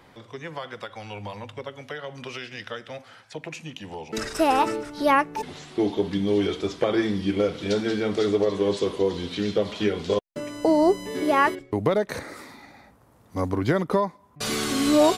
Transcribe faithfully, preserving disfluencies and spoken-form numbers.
Tylko nie wagę taką normalną, tylko taką pojechałbym do rzeźnika i tą, co tuczniki wożą. Ty, jak? Tu kombinujesz, te sparingi lepiej. Ja nie wiedziałem tak za bardzo, o co chodzi. Ci mi tam pierdolą. U, jak? Uberek na brudzienko. W,